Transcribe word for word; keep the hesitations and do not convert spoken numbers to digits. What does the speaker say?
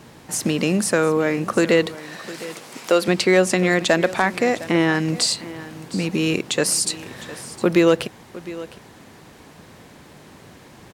this meeting, so I included those materials in your agenda packet, and maybe just would be looking would be looking